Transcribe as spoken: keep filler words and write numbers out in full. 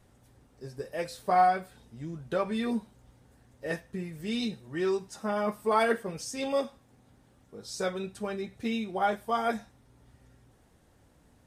is the X five U W F P V real-time flyer from SEMA for seven twenty p Wi-Fi.